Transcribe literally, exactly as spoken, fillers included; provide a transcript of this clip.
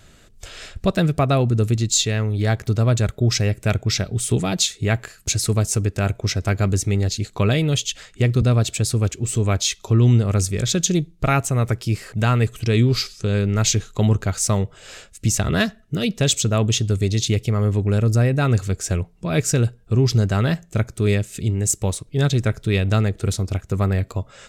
Potem wypadałoby dowiedzieć się, jak dodawać arkusze, jak te arkusze usuwać, jak przesuwać sobie te arkusze tak, aby zmieniać ich kolejność, jak dodawać, przesuwać, usuwać kolumny oraz wiersze, czyli praca na takich danych, które już w naszych komórkach są wpisane. No i też przydałoby się dowiedzieć, jakie mamy w ogóle rodzaje danych w Excelu, bo Excel różne dane traktuje w inny sposób. Inaczej traktuje dane, które są traktowane jako